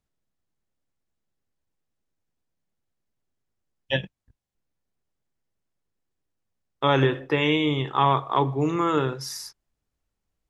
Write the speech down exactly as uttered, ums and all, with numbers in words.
É. Olha, tem a- algumas.